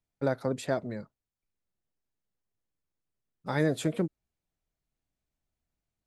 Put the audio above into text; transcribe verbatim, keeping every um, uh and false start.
alakalı bir şey yapmıyor. Aynen çünkü